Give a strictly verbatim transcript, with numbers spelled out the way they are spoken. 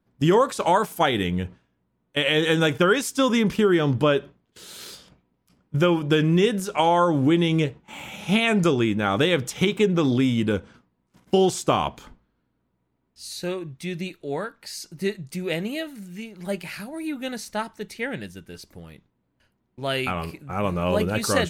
The orcs are fighting, and, and like there is still the Imperium, but the the Nids are winning handily now. They have taken the lead, full stop. So do the orcs, do, do any of the, like, how are you going to stop the Tyranids at this point? Like, I don't, I don't know. Like you said,